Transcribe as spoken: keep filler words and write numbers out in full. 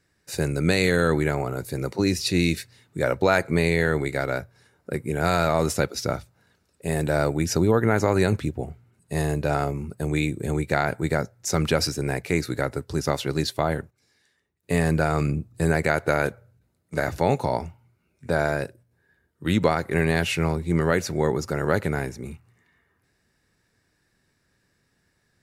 offend the mayor. We don't want to offend the police chief. We got a black mayor. We got a, like, you know, uh, all this type of stuff. And uh, we, so we organized all the young people, and um, and we and we got we got some justice in that case. We got the police officer at least fired, and um, and I got that that phone call that Reebok International Human Rights Award was going to recognize me.